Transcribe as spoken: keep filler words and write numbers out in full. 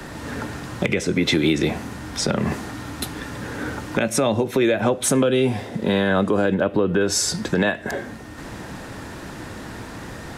I guess it would be too easy. So that's all. Hopefully that helps somebody, and I'll go ahead and upload this to the net.